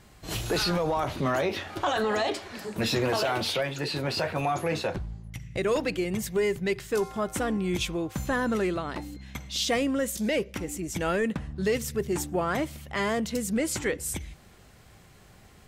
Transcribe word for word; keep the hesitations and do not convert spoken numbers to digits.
This is my wife, Mairead. Hello, Mairead. This is going to sound strange. This is my second wife, Lisa. It all begins with Mick Philpott's unusual family life. Shameless Mick, as he's known, lives with his wife and his mistress.